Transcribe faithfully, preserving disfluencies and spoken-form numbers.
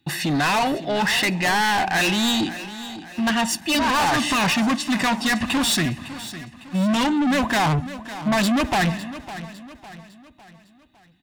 no final ou chegar ali na raspinha do tacho? tacho? Eu vou te explicar o que é porque eu sei. Não no meu carro, mas no meu pai.